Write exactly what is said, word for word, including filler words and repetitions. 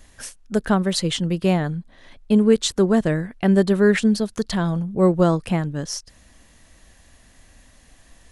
the conversation began, in which the weather and the diversions of the town were well canvassed.